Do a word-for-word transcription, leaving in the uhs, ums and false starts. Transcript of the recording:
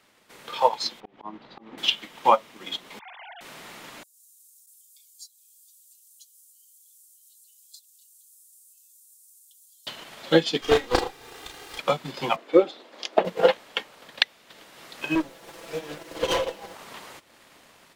passable one, something that should be quite reasonable. Basically, open the thing up first. And, uh,